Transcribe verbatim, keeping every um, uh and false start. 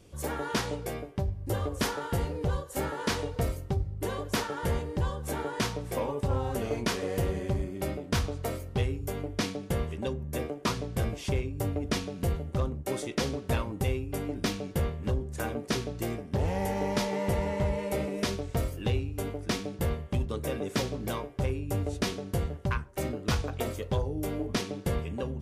Time, no time, no time, no time, no time for fun and games. Baby, you know that I'm done shady, gonna push it all down daily. No time to delay. Lately, you don't telephone or page me, acting like I ain't your old me. You know